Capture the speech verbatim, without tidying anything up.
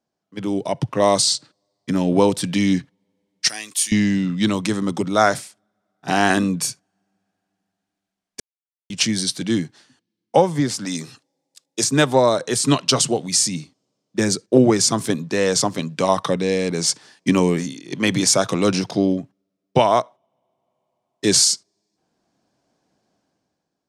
middle, upper class, you know, well-to-do, trying to, you know, give him a good life, and he chooses to do. Obviously, it's never, it's not just what we see. There's always something there, something darker there. There's, you know, maybe it's psychological, but it's